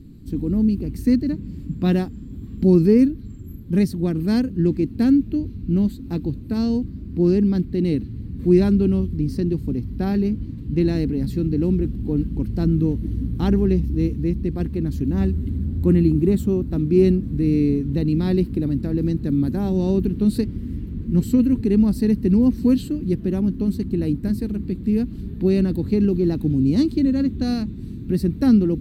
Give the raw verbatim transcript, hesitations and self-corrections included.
económica, etcétera, para poder resguardar lo que tanto nos ha costado poder mantener, cuidándonos de incendios forestales, de la depredación del hombre, con, cortando árboles de, de este parque nacional, con el ingreso también de, de animales que lamentablemente han matado a otros. Entonces, nosotros queremos hacer este nuevo esfuerzo y esperamos entonces que las instancias respectivas puedan acoger lo que la comunidad en general está presentando, lo